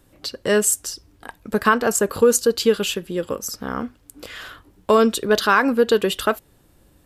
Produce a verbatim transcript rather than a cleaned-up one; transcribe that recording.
ist bekannt als der größte tierische Virus. Ja. Und übertragen wird er durch Tröpfchen.